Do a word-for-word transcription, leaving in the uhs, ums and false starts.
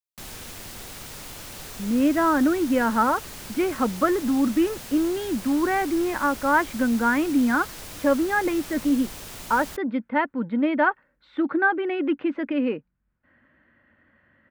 में र्हान होई गेआ हा जे हब्बल दूरबीन इन्नी दूरै दियें आकाशगंगाएं दियां छवियां लेई सकी ही। अस जित्थै पुज्जने दा सुखना बी नेईं दिक्खी सके हे।